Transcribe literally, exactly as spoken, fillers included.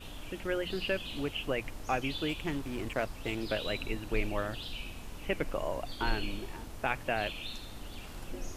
relationship, which, like, obviously can be interesting, but, like, is way more typical. Um, the fact that